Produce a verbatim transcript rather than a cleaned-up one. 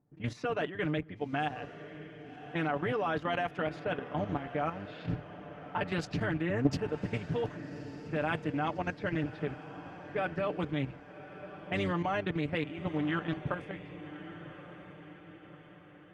If you sell that, you're going to make people mad. And I realized right after I said it, oh my gosh, I just turned into the people that I did not want to turn into. God dealt with me. And he reminded me, hey, even when you're imperfect,